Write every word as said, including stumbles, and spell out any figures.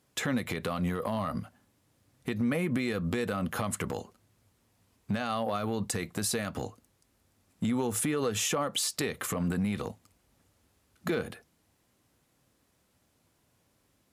tourniquet on your arm. It may be a bit uncomfortable. Now I will take the sample. You will feel a sharp stick from the needle. Good.